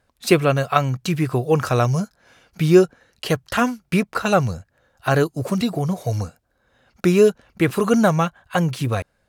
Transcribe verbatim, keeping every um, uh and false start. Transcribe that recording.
जेब्लानो आं टिभिखौ अन खालामो, बियो खेबथाम बिप खालामो आरो उखुन्दै गनो हमो। बेयो बेफ्रुगोन नामा आं गिबाय।